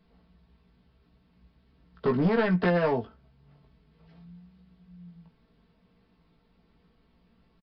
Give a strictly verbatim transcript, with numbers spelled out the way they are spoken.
Турнир эн тэ эл.